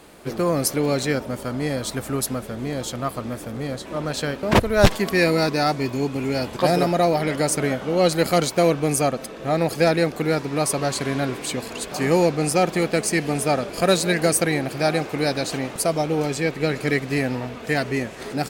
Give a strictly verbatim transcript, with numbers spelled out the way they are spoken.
التونس الواجهات ما فهمياش، الفلوس ما فهمياش، النقل ما فهمياش، فما شيء. كل واحد كيفاه، واحد عبي يدوب الواحد. انا مروح للقصرين، الواجه اللي خرج تو بنزرت، انا خذا عليهم كل واحد بلاصه ب عشرين ألف باش يخرج. هو بنزرتي وتاكسي بنزرت، خرج للقصرين خذا عليهم كل واحد عشرين. سبع الواجهات قال كريكدين تاع بين.